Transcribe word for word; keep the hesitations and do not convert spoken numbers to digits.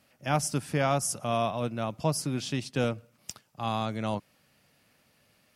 erste Vers äh, in der Apostelgeschichte, äh, genau.